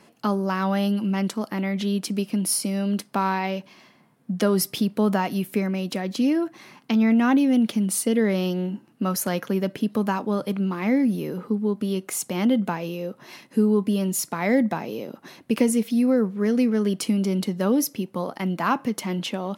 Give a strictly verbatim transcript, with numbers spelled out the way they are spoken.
allowing mental energy to be consumed by those people that you fear may judge you, and you're not even considering, most likely, the people that will admire you, who will be expanded by you, who will be inspired by you. Because if you were really, really tuned into those people and that potential,